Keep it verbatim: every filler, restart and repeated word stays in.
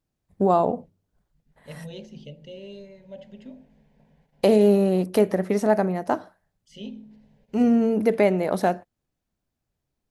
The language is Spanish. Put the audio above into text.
Wow. ¿Es muy exigente Machu Picchu? Eh, ¿qué te refieres a la caminata? ¿Sí? Mm, depende, o sea,